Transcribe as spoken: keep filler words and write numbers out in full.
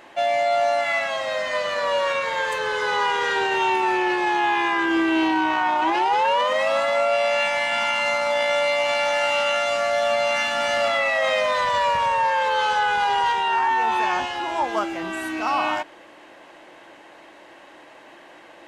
That is a cool looking Scott.